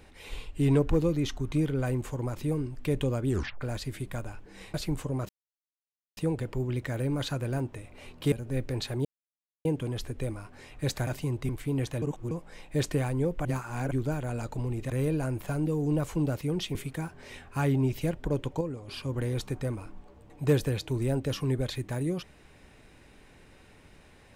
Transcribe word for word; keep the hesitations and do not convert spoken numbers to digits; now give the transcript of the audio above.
Y no puedo discutir la información que todavía es clasificada. Más información que publicaré más adelante, que de pensamiento en este tema, estará sin fines de lucro este año para ayudar a la comunidad, lanzando una fundación significa a iniciar protocolos sobre este tema, desde estudiantes universitarios